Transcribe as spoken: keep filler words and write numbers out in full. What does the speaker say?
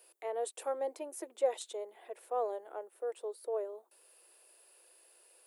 Anna's tormenting suggestion had fallen on fertile soil.